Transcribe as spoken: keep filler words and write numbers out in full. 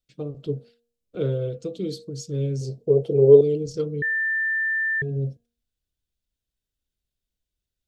de fato, é, tanto o Scorsese quanto o Nolan, eles realmente